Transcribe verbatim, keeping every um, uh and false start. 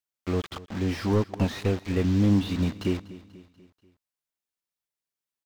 l'autre, le joueur conserve les mêmes unités.